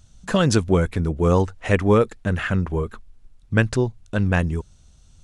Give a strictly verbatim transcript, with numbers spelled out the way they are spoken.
Kinds of work in the world: headwork and handwork, mental and manual.